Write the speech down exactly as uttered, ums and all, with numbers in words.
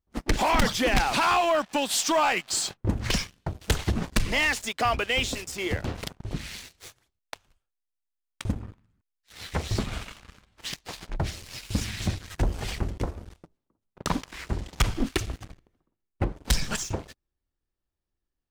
Hard jab! Powerful strikes! Nasty combinations here.